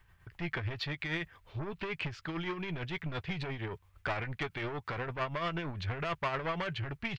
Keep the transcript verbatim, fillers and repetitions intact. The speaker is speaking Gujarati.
વ્યક્તિ કહે છે કે હું તે ખિસકોલીઓની નજીક નથી જઈ રહ્યો કારણ કે તેઓ કરડવામાં અને ઉઝરડા પાડવામાં ઝડપી